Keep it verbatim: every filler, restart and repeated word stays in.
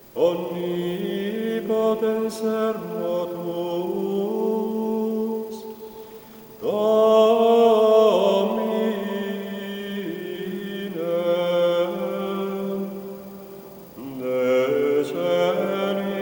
Omnipotens servo tuus, Domine, deceni